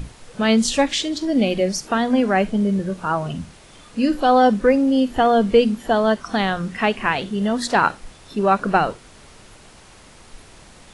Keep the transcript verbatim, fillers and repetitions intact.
My instruction to the natives finally ripened into the following. You fella, bring me fella, big fella, clam, kai kai, he no stop, he walk about.